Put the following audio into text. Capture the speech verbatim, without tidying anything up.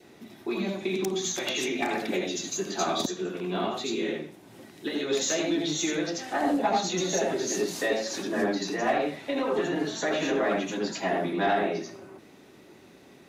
We have people specially allocated to the task of looking after you. Let your estate room steward and the passenger services desks know today in order that special arrangements can be made.